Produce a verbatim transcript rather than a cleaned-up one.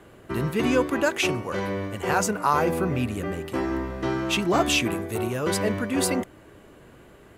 in video production work and has an eye for media making. She loves shooting videos and producing